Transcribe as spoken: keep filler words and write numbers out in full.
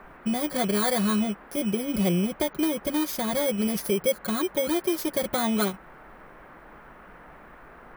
मैं घबरा रहा हूँ कि दिन ढलने तक मैं इतना सारा एडमिनिस्ट्रेटिव काम पूरा कैसे कर पाऊंगा।